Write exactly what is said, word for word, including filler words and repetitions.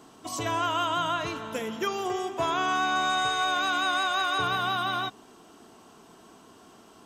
Сяйте, любов.